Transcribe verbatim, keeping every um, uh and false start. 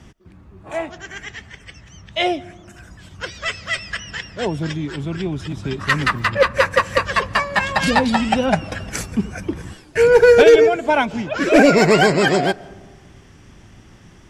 Eh. Eh, aujourd'hui, aujourd'hui aussi, c'est un autre jour. Eh, le monde part en couille.